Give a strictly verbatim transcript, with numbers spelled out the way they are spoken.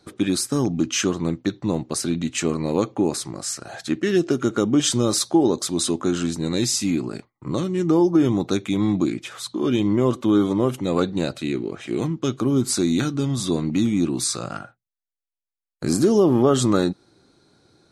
перестал быть черным пятном посреди черного космоса. Теперь это, как обычно, осколок с высокой жизненной силой. Но недолго ему таким быть. Вскоре мертвые вновь наводнят его, и он покроется ядом зомби-вируса. Сделав важное